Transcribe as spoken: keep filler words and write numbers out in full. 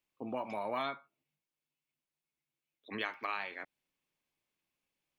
ผมบอกหมอว่า ผมอยากตายครับ